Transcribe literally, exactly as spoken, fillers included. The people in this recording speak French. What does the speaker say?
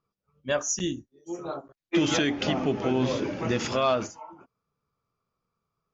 Merci. Tous ceux qui proposent des phrases